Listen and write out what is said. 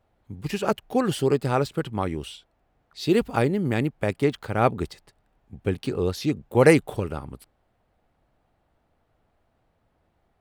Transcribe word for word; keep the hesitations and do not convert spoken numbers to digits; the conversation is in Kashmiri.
بہٕ چھس اتھ کُل صورت حالس پیٹھ مایوس۔ صرف آیہ نہٕ میانہِ پیکج خراب گٔژھتھ بلكہِ ٲس یہ گۄڈے کھولنہٕ آمٕژ۔